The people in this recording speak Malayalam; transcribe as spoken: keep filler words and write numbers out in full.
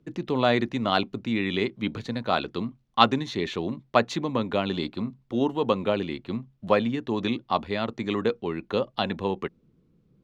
ആയിരത്തി തൊള്ളായിരത്തി നാൽപ്പത്തിയേഴിലെ വിഭജനകാലത്തും അതിനുശേഷവും പശ്ചിമബംഗാളിലേക്കും പൂർവ്വ ബംഗാളിലേക്കും വലിയ തോതിൽ അഭയാർത്ഥികളുടെ ഒഴുക്ക് അനുഭവപ്പെട്ടു.